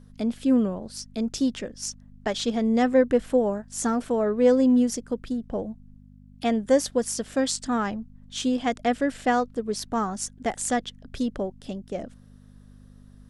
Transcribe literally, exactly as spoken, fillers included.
and funerals and teachers, but she had never before sung for a really musical people. And this was the first time she had ever felt the response that such people can give.